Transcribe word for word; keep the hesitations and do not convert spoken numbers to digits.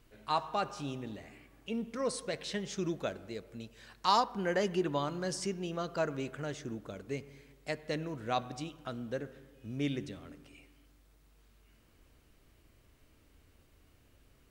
आपा चीन लै, इंट्रोस्पैक्शन शुरू कर दे अपनी, आप नड़े गिरवान मैं सिर नीवा कर वेखना शुरू कर दे, ए तैनू रब जी अंदर मिल जाणगे।